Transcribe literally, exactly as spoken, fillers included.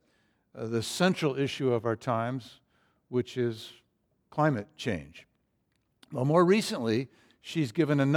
uh, the central issue of our times, which is climate change. Well, more recently, she's given a